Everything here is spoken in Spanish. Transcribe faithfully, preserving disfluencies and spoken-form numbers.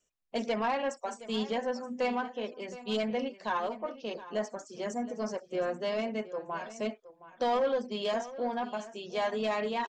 El tema de las pastillas es un tema que es bien delicado porque las pastillas anticonceptivas deben de tomarse todos los días, una pastilla diaria